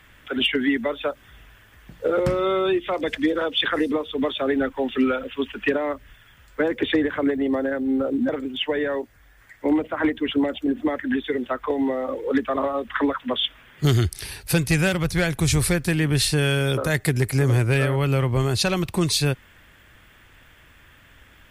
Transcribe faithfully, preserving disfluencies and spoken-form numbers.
في الشوفي برشا أه اصابه كبيره باش يخلي بلاصتو برشا علينا يكون في, في وسط التيران. وهذاك الشيء اللي خلاني معناها نرفز شويه وما تسحليتوش الماتش من سمعت البليسير نتاعكم وليت انا تخلقت برشا. في انتظار بتبيع الكشوفات اللي باش تاكد الكلام هذايا ولا ربما ان شاء الله ما تكونش